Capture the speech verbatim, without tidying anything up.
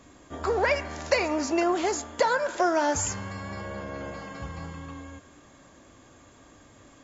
Great things New has done for us.